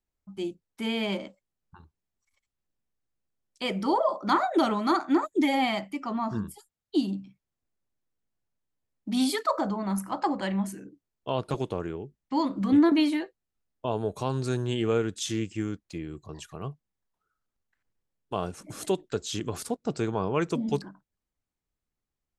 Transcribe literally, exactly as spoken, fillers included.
って言って、え、どう、なんだろうな、なんで、てかまあ普通に、美女とかどうなんすか？会ったことあります？あ、会ったことあるよ。ど、どんな美女？あ、もう完全にいわゆる地牛っていう感じかな。まあ、ふ太った地、まあ、太ったというか、まあ、割とぽ、うん